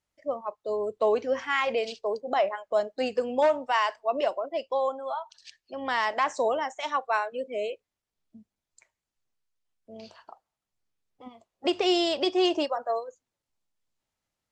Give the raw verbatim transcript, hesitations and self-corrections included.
Thường học từ tối thứ hai đến tối thứ bảy hàng tuần, tùy từng môn và khóa biểu của các thầy cô nữa, nhưng mà đa số là sẽ học vào như thế. Đi thi đi thi thì bọn tớ